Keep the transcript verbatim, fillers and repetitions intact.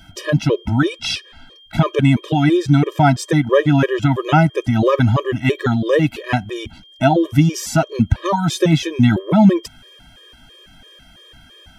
potential breach. Company employees notified state regulators overnight that the eleven hundred acre lake at the L V Sutton Power Station near Wilmington